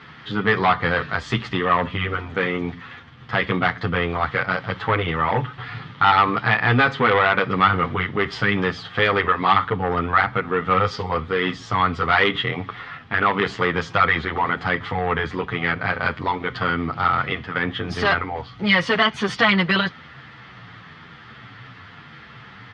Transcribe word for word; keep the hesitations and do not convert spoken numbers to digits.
which is a bit like a sixty-year-old human being taken back to being like a twenty-year-old. Um, and, and that's where we're at at the moment. We, we've seen this fairly remarkable and rapid reversal of these signs of ageing. And obviously the studies we want to take forward is looking at, at, at longer term uh, interventions so, in animals. Yeah, so that's sustainability.